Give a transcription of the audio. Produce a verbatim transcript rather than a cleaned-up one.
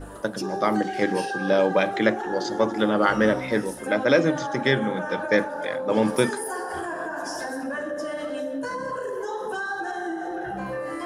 لك المطاعم الحلوة كلها وبأكلك الوصفات اللي أنا بعملها الحلوة كلها، فلازم تفتكرني وأنت بتاكل، يعني ده منطقي.